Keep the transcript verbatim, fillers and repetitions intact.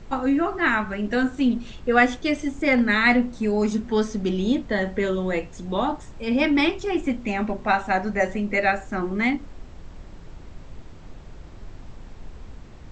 e jogava. Então, assim, eu acho que esse cenário que hoje possibilita pelo Xbox remete a esse tempo passado dessa interação, né?